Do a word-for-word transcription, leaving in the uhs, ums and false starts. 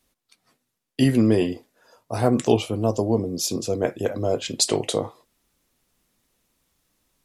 Even me, I haven't thought of another woman since I met the merchant's daughter.